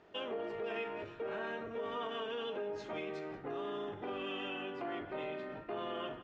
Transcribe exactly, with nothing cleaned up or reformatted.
Play, and wild and sweet the words repeat of